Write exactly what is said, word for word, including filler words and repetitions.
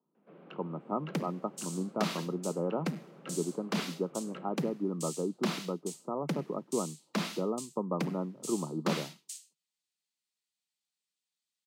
Komnas H A M lantas meminta pemerintah daerah menjadikan kebijakan yang ada di lembaga itu sebagai salah satu acuan dalam pembangunan rumah ibadah.